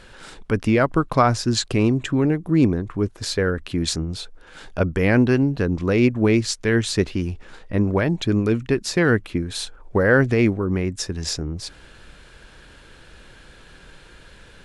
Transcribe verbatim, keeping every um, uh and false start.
But the upper classes came to an agreement with the Syracusans, abandoned and laid waste their city, and went and lived at Syracuse, where they were made citizens.